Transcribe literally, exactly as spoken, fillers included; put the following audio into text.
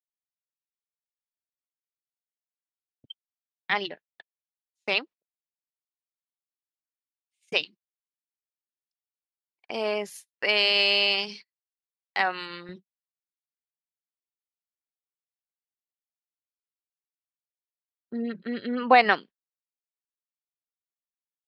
Allora, sì, sí. Este, em, mm, mm, mm, bueno,